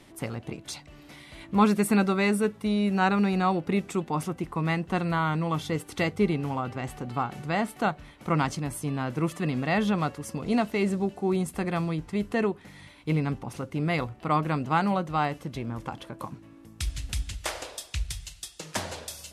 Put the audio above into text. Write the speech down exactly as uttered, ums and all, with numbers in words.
cele priče. Možete se nadovezati naravno i na ovu priču, poslati komentar na nula šest četiri nula dva zero dva dva zero zero, pronaći nas i na društvenim mrežama, tu smo i na Facebooku, Instagramu i Twitteru, ili nam poslati mail program dvesta dva at gmail tačka com.